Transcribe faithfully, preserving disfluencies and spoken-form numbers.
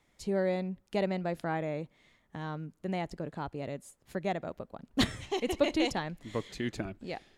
two are in, get them in by Friday. Um, then they have to go to copy edits. Forget about book one. It's book two time. Book two time. Yeah.